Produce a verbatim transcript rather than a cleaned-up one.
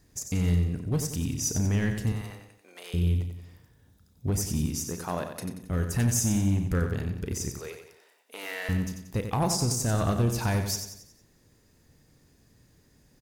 in whiskeys, American-made whiskeys. They call it, or Tennessee bourbon, basically. And they also sell other types